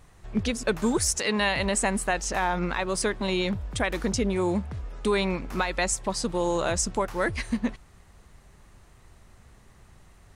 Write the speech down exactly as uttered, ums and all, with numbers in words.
It gives a boost in a, in a sense that um, I will certainly try to continue doing my best possible uh, support work.